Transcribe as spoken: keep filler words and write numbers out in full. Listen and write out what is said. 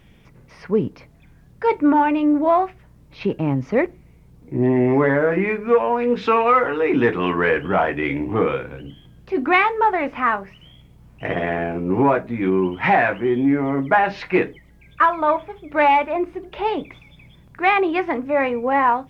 sweet. "Good morning, Wolf," she answered. "Where are you going so early, Little Red Riding Hood?" "To Grandmother's house." "And what do you have in your basket?" "A loaf of bread and some cakes. Granny isn't very well,